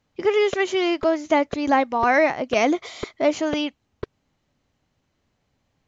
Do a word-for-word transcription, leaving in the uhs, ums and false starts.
You could just actually go to that three line bar again. Actually,